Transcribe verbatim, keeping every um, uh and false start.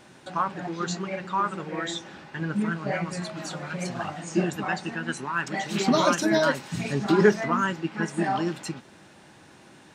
Pop the horse, look at the car for the horse, and in the final analysis with Survive tonight. Theater's the best because it's live, which is Survive tonight. And theater thrives because we live together.